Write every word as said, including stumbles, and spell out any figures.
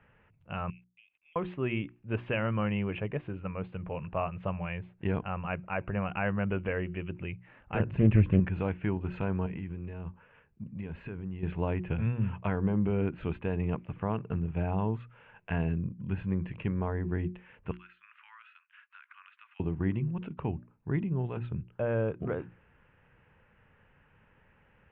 Um, mostly the ceremony, which I guess is the most important part in some ways. Yeah. Um, I I pretty much I remember very vividly. That's I, interesting because I feel the same way even now. You know, seven years later, mm. I remember sort of standing up the front and the vows and listening to Kim Murray read the lesson for us and that kind of stuff. Or the reading, what's it called? Reading or lesson? Uh, re-